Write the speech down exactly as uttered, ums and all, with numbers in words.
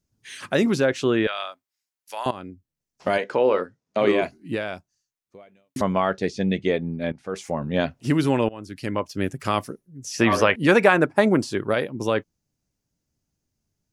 I think it was actually uh, Vaughn, right? Kohler. Oh who, yeah, yeah. Who I know from Arte Syndicate and, and First Form. Yeah, he was one of the ones who came up to me at the conference. He was right. like, "You're the guy in the penguin suit, right?" I was like,